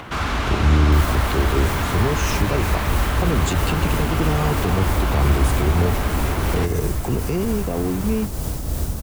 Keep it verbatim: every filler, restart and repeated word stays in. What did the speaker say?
ことで、その主題歌かなり実験的な曲だなと思ってたんですけども、えー、この映画をイメージ